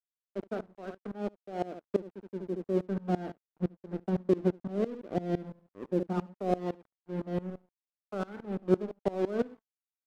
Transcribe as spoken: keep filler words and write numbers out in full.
it's unfortunate that this is a decision that the country has made, and the council remains firm in moving forward